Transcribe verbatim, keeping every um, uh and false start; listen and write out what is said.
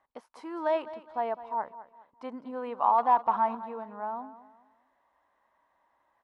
It's too late to play a part. Didn't you leave all that behind you in Rome?